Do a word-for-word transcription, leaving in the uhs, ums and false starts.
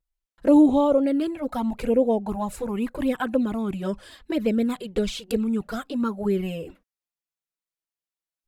Rũhuho rũnene nĩ rũkamũkĩrwo rũgongo rwa bũrũri kũrĩa andũ marorio metheme na indo cingĩmunyũka imagwĩre.